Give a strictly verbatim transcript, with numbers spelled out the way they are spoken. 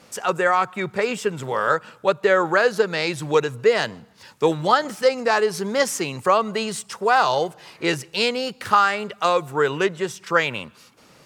of their occupations were, what their resumes would have been. The one thing that is missing from these twelve is any kind of religious training.